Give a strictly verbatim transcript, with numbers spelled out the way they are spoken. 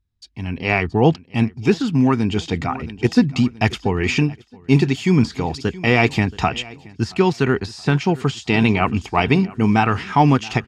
in an A I world, and this is more than just a guide. It's a deep exploration into the human skills that A I can't touch, the skills that are essential for standing out and thriving, no matter how much technology